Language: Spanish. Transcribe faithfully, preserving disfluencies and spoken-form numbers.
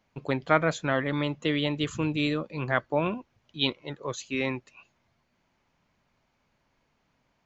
Se encuentra razonablemente bien difundido en Japón y en el Occidente.